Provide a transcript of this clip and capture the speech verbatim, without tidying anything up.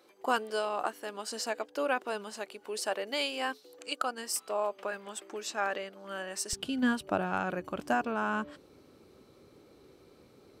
Cuando hacemos esa captura podemos aquí pulsar en ella y con esto podemos pulsar en una de las esquinas para recortarla.